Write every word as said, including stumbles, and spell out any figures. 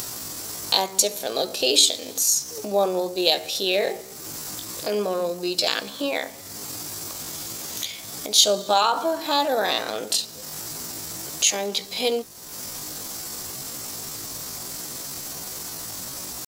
at different locations. One will be up here, and one will be down here. And she'll bob her head around, trying to pin